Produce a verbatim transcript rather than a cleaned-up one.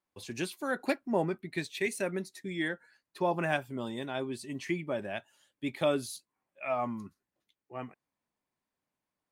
So just for a quick moment, because Chase Edmonds, two-year, twelve and a half million, I was intrigued by that because um, well, I'm,